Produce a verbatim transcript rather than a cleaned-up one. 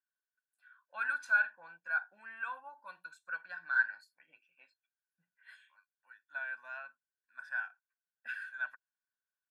O luchar contra un lobo con tus propias manos. Oye, ¿qué es esto? La verdad, o sea, la